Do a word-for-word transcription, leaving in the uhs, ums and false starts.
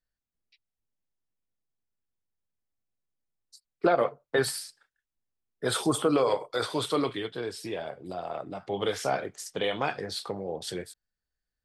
Claro, es, es justo lo, es justo lo que yo te decía. La, la pobreza extrema es como se